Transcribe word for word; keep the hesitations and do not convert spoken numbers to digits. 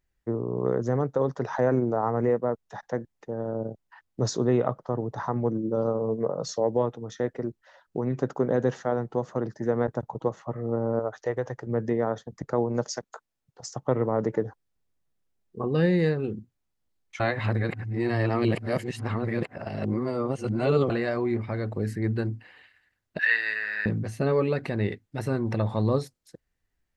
وزي ما انت قلت الحياة العملية بقى بتحتاج آه، مسؤولية أكتر وتحمل آه، صعوبات ومشاكل، وإن أنت تكون قادر فعلا توفر التزاماتك وتوفر آه، احتياجاتك المادية علشان تكون نفسك تستقر بعد كده. والله مش عارف حاجة خلينا هيعمل لك حاجة مش حاجة كده. المهم بس إنها لغة عالية أوي وحاجة كويسة جدا. آه، بس أنا بقول لك يعني مثلا أنت لو خلصت